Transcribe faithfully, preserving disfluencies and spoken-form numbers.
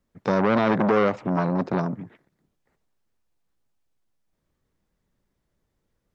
انت باين عليك ضايع في المعلومات العامة.